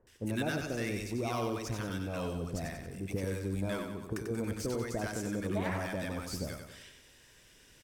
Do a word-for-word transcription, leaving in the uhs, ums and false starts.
And another thing is we always kind of know what's happening because we know when the story starts in the middle, you don't have that much to go.